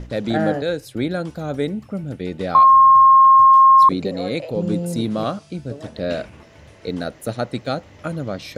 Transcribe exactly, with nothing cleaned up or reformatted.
තැබීමට ශ්‍රී ලංකාවෙන් ක්‍රමවේදයක්. ස්වීඩනයේ කොවිඩ් සීමා ඉවතට. එන්නත් සහතිකත් අනවශ්‍ය